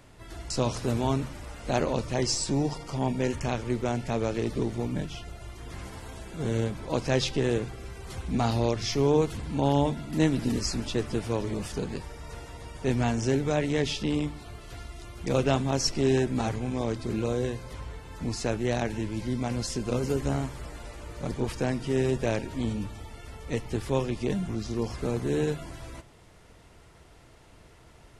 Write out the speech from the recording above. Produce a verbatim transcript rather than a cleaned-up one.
ساختمان در آتش سوخت کامل، تقریبا طبقه دومش. آتش که مهار شد ما نمیدونستیم چه اتفاقی افتاده. به منزل برگشتیم. یادم هست که مرحوم آیت الله موسوی اردبیلی منو صدا زدن و گفتن که در این اتفاقی که امروز رخ داده